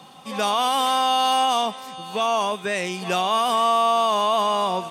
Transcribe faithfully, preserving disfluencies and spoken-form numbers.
لا و ویلا